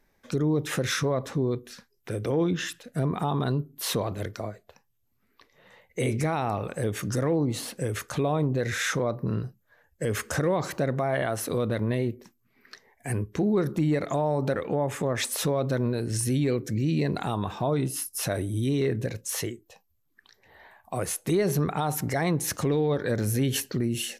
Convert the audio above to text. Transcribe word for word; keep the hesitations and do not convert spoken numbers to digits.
Groet verschoat huet, dat oost em ammen zoder geit. Egal of groß of klein der Schaden, of Krach dabei ist oder nicht, ein pur dir all der Aufwärts zodern zielt gehen am Haus zu jeder Zeit. Aus diesem ist ganz klar ersichtlich,